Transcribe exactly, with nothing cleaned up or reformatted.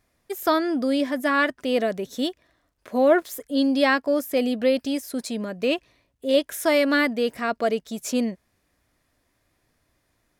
सन् दुई हजार तेह्रदेखि फोर्ब्स इन्डियाको सेलिब्रेटी सूचीमध्ये एक सयमा देखा परेकी छिन्।